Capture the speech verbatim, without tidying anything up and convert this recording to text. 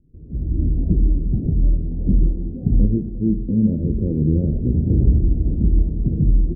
Every street in that hotel will be active.